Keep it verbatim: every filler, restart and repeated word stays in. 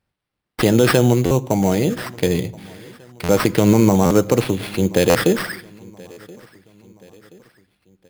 siendo ese mundo como es, que, que así que uno nomás ve por sus intereses,